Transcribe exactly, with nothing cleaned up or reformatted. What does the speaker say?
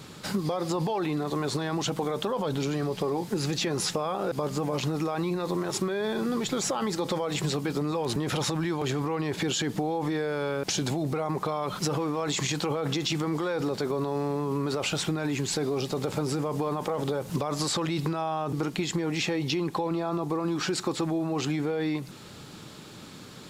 Bardzo boli, natomiast no ja muszę pogratulować drużynie Motoru zwycięstwa, bardzo ważne dla nich, natomiast my, no myślę, że sami zgotowaliśmy sobie ten los. Niefrasobliwość w obronie w pierwszej połowie, przy dwóch bramkach, zachowywaliśmy się trochę jak dzieci we mgle, dlatego no, my zawsze słynęliśmy z tego, że ta defensywa była naprawdę bardzo solidna. Brkic miał dzisiaj dzień konia, no bronił wszystko, co było możliwe i